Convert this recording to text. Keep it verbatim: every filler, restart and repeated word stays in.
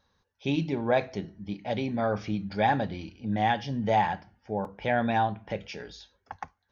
He directed the Eddie Murphy dramedy Imagine That for Paramount Pictures.